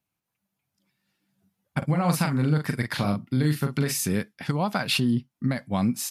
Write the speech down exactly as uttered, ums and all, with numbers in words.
When I was having a look at the club, Luther Blissett, who I've actually met once,